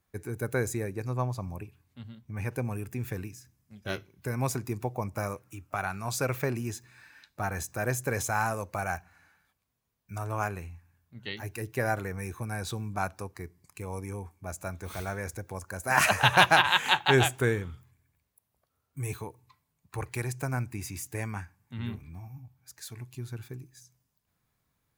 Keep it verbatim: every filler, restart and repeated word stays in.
Te, te decía, ya nos vamos a morir. Uh-huh. Imagínate morirte infeliz. Okay. O sea, tenemos el tiempo contado. Y para no ser feliz, para estar estresado, para... No lo vale. Okay. Hay, hay que darle. Me dijo una vez un vato que, que odio bastante. Ojalá vea este podcast. este, me dijo, ¿por qué eres tan antisistema? Uh-huh. Y yo, no, es que solo quiero ser feliz.